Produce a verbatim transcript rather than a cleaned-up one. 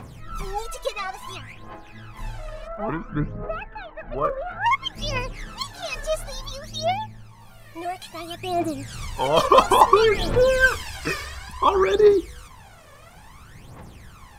I need to get out of here. What is this? What? Here. We can't just leave you here. Nor can I abandon you. Oh, shit! Already?